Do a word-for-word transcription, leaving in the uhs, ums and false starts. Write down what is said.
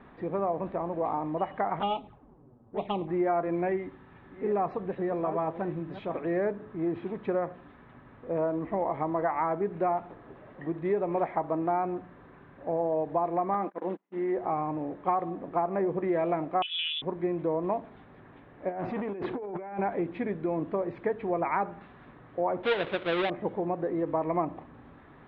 siqada runtii anigu aan madax ka ahaa waxaan diyaarinay ilaa saddex iyo labaatan hindi sharciyeed iyo isugu jira muxuu ahaa magacaabidda guddiyada madaxa bannaan oo baarlamaanka runtii aanu qaar qaarnay hor yaalaan qaar horgeyn doono sidii la isku ogaana ay jiri doonto schedule cad oo ay ku wada shaqeeyaan xukuumadda iyo baarlamaanka